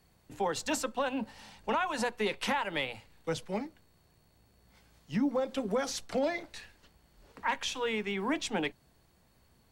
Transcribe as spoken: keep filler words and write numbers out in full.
Force discipline. When I was at the academy... West Point? You went to West Point? Actually, the Richmond...